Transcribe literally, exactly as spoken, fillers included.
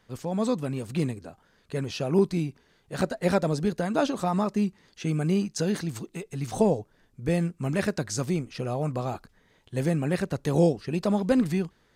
הרפורמה הזאת ואני אפגין נגדה. כן, ושאלו אותי, איך אתה, איך אתה מסביר את העמדה שלך? אמרתי שאם אני צריך לבחור בין ממלכת הכזבים של אהרון ברק לבין ממלכת הטרור של איתמר בן גביר,